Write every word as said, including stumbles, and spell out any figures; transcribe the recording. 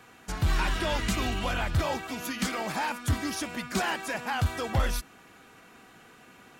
I go through what I go through so you don't have to. You should be glad to have the worst.